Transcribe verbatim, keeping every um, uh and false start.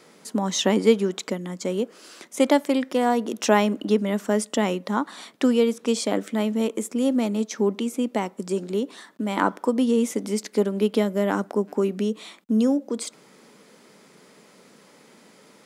Moisturiser use करना चाहिए। Cetaphil का ट्राई ये मेरा फर्स्ट ट्राई था। टू ईयर इसकी शेल्फ़ लाइफ है, इसलिए मैंने छोटी सी पैकेजिंग ली। मैं आपको भी यही सजेस्ट करूँगी कि अगर आपको कोई भी न्यू कुछ